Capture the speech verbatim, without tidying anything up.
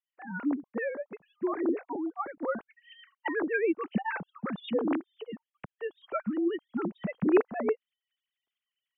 and their extraordinary artwork. And they're able to ask questions, struggling with some technique.